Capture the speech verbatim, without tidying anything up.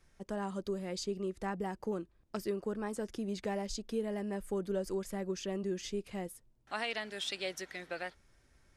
található helységnévtáblákon. Az önkormányzat kivizsgálási kérelemmel fordul az országos rendőrséghez. A helyi rendőrség jegyzőkönyvbe vett